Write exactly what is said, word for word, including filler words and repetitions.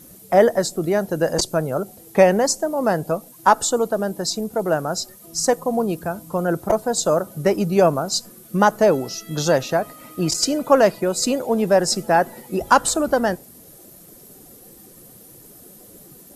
el estudiante de español que en este momento, absolutamente sin problemas, se comunica con el profesor de idiomas, Mateusz Grzesiak, y sin colegio, sin universidad, y absolutamente